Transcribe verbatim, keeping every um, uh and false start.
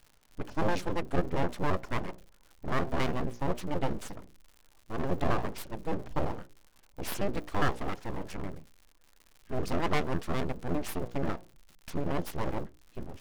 McClure's was a good dog to our clinic. One by an unfortunate incident. One of the dogs, a good paw, received a cough after the journey. He was all out when trying to breathe something up. Two months later, he was